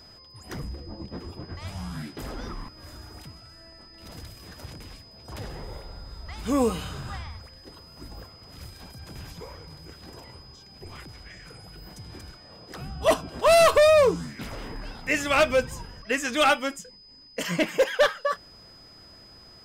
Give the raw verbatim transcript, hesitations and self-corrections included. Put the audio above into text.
Whew. Oh, oh, this is what happens. This is what happens.